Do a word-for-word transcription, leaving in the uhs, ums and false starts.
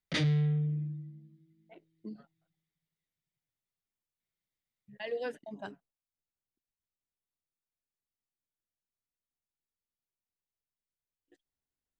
Malheureusement pas.